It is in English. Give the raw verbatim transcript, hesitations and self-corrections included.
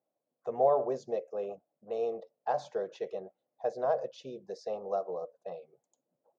The more whimsically named Astro Chicken has not achieved the same level of fame.